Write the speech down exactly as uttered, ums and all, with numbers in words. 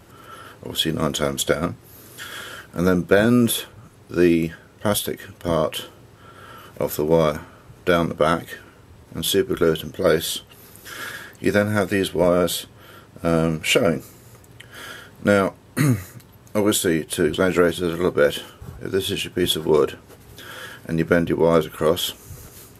obviously nine times down, and then bend the plastic part of the wire down the back and super glue it in place. You then have these wires um, showing. Now obviously, to exaggerate it a little bit, if this is your piece of wood and you bend your wires across,